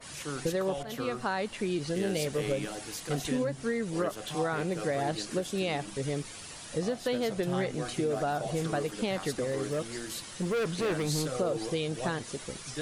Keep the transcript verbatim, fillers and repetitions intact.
So there were plenty of high trees in the neighborhood, a, uh, and two or three rooks were on the grass looking after him, as if they had been written to about him by the Canterbury rooks, and were observing him closely in consequence.